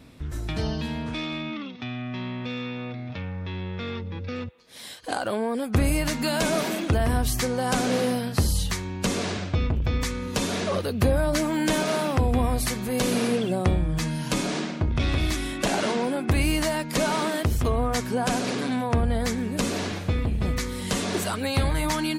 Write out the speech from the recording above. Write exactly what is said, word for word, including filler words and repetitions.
I don't wanna be the girl who laughs the loudest, or the girl who never wants to be alone. I don't wanna be that call at four o'clock in the morning, 'cause I'm the only one you